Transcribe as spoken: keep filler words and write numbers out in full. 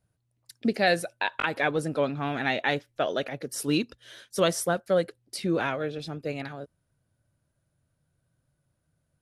because I, I wasn't going home and I, I felt like I could sleep. So I slept for like two hours or something and I was